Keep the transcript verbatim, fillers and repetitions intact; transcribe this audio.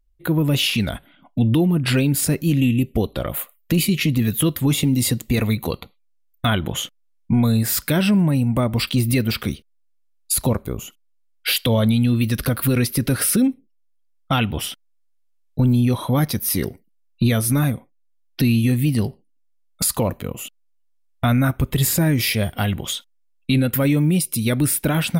лощина у дома Джеймса и Лили Поттеров, тысяча девятьсот восемьдесят первый год. Альбус: мы скажем моим бабушке с дедушкой? Скорпиус: что они не увидят, как вырастет их сын? Альбус: у нее хватит сил. Я знаю. Ты ее видел. Скорпиус: она потрясающая, Альбус. И на твоем месте я бы страшно